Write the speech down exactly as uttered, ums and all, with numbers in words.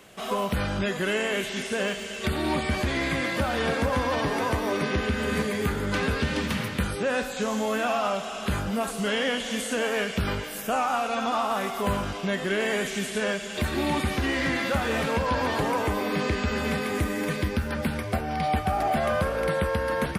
Ne greši se, pusti da je voli. Srećo moja, nasmeši se, stara majko, ne greši se, pusti da je voli.